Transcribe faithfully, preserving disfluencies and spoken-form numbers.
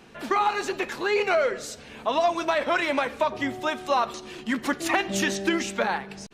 Brothers and the cleaners! Along with my hoodie and my fuck you flip-flops, you pretentious douchebags!